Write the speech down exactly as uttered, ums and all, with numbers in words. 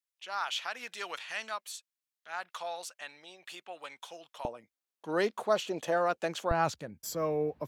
Josh, how do you deal with hang-ups, bad calls, and mean people when cold calling? Great question, Tara. Thanks for asking. So a